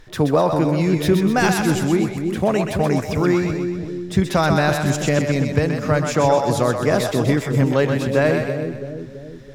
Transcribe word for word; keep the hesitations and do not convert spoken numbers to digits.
to welcome you to Masters Week twenty twenty-three. Two-time Masters champion Ben Crenshaw is our guest. You'll hear from him later today.